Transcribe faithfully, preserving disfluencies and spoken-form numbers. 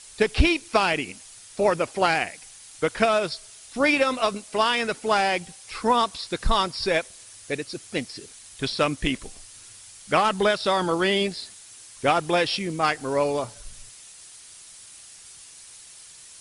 to keep fighting for the flag, because freedom of flying the flag trumps the concept that it's offensive to some people. God bless our Marines. God bless you, Mike Marola.